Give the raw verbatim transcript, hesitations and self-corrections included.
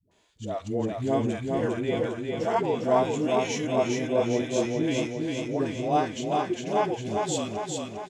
Sounds warning coming. Warning black, black, black, black,